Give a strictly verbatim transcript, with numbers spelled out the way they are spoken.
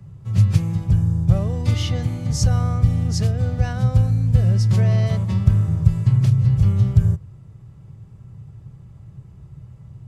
Ocean songs around us spread.